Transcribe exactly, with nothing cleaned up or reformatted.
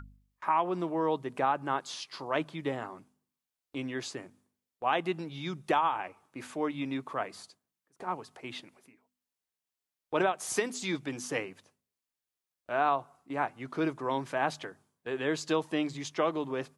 How in the world did God not strike you down in your sin? Why didn't you die before you knew Christ? Because God was patient with you. What about since you've been saved? Well, yeah, you could have grown faster. There's still things you struggled with